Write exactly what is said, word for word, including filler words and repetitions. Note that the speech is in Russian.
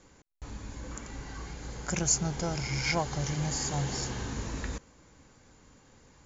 краснодар жака ренессанс